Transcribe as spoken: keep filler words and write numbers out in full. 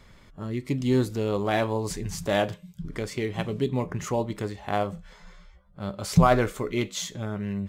Uh, you could use the levels instead, because here you have a bit more control because you have uh, a slider for each um,